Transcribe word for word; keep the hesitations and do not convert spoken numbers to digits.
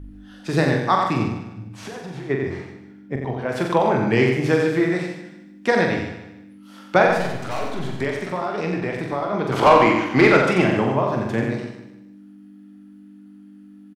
Ze zijn in achttien zesenveertig in het congres gekomen, in negentien zesenveertig Kennedy. Beiden zijn getrouwd toen ze dertig waren, in de dertig waren, met een vrouw die meer dan tien jaar jong was, in de twintig.